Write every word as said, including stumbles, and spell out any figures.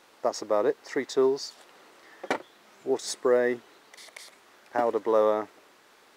that's about it. Three tools: water spray, powder blower,